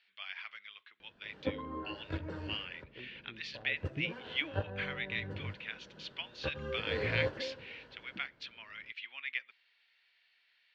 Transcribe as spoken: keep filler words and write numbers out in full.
by having a look at what they do online. And this has been the Your Harrogate podcast, sponsored by Hacks. So we're back tomorrow. If you want to get the